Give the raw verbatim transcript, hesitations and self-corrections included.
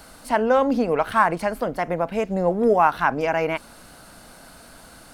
ฉันเริ่มหิวแล้วค่ะดิฉันสนใจเป็นประเภทเนื้อวัวค่ะมีอะไรแนะ